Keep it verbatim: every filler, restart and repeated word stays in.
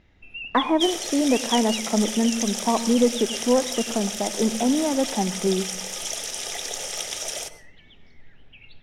I haven't seen the kind of commitment from top leadership towards the concept in any other country.